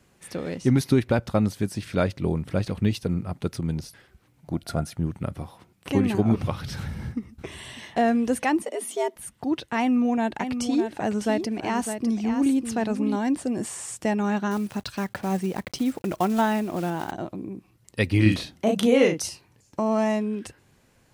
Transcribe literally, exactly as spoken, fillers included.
durch. Ihr müsst durch, bleibt dran, das wird sich vielleicht lohnen. Vielleicht auch nicht, dann habt ihr zumindest gut zwanzig Minuten einfach fröhlich genau. rumgebracht. Ähm, das Ganze ist jetzt gut einen Monat aktiv, ein Monat also seit dem ersten Juli zweitausendneunzehn ist der neue Rahmenvertrag quasi aktiv und online oder ähm, er gilt. Er gilt. Und